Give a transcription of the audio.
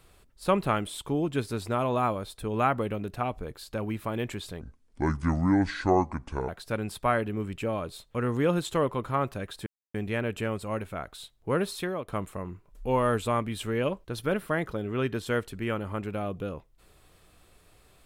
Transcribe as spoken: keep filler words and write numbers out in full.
Sometimes school just does not allow us to elaborate on the topics that we find interesting. Like the real shark attacks that inspired the movie Jaws, or the real historical context to Indiana Jones artifacts. Where does cereal come from? Or are zombies real? Does Ben Franklin really deserve to be on a one hundred dollar bill?